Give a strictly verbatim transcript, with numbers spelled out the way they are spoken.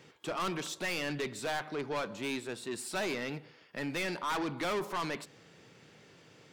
to understand exactly what Jesus is saying, and then I would go from